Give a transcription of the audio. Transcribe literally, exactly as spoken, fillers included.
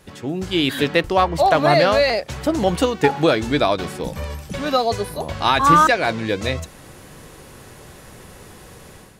좋은 게 있을 때 또 하고 싶다고 어, 왜, 하면 왜? 저는 멈춰도 돼. 뭐야 이거 왜 나가졌어? 왜 나가졌어? 아, 제 시작을 안 눌렸네.